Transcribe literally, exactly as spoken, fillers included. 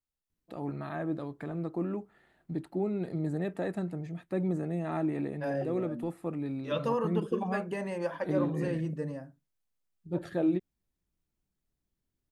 او المعابد او الكلام ده كله، بتكون الميزانيه بتاعتها انت مش محتاج ميزانيه عاليه، لان الدوله ايوه، بتوفر يعتبر للمواطنين الدخول بتوعها. مجاني، حاجة رمزية ال- جدا يعني. بتخليه